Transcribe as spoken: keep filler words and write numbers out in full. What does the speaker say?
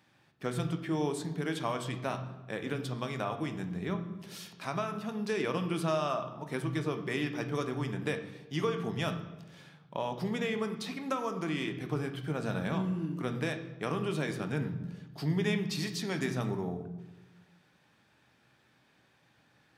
결선 투표 승패를 좌우할 수 있다, 이런 전망이 나오고 있는데요. 다만 현재 여론조사 뭐 계속해서 매일 발표가 되고 있는데 이걸 보면 어, 국민의힘은 책임당원들이 백 퍼센트 투표를 하잖아요. 음. 그런데 여론조사에서는 국민의힘 지지층을 대상으로